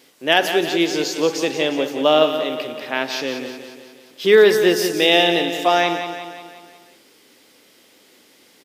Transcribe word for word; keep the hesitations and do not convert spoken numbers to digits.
And that's when Jesus looks at him with love and compassion. Here is this man in fine